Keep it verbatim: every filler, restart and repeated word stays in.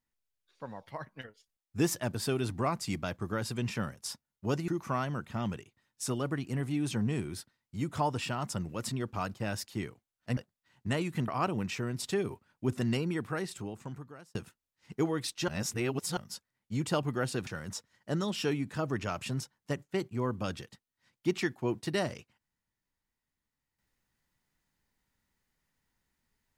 from our partners. This episode is brought to you by Progressive Insurance. Whether you're true crime or comedy, celebrity interviews or news, you call the shots on what's in your podcast queue. And now you can auto insurance too with the Name Your Price tool from Progressive. It works just as they it sounds. You tell Progressive Insurance, and they'll show you coverage options that fit your budget. Get your quote today.